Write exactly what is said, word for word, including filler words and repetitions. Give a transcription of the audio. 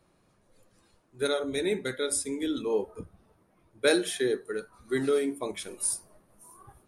There are many better single-lobe, bell-shaped windowing functions.